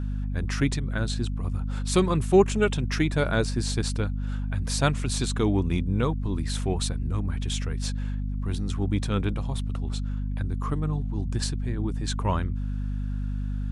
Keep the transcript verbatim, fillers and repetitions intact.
and treat him as his brother. Some unfortunate and treat her as his sister, and San Francisco will need no police force and no magistrates. The prisons will be turned into hospitals, and the criminal will disappear with his crime.